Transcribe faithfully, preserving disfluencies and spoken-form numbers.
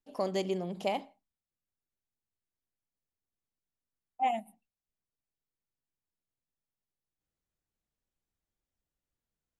quando ele não quer. É.